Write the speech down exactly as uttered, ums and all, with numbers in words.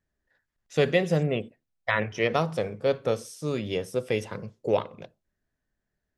所以变成你感觉到整个的视野是非常广的。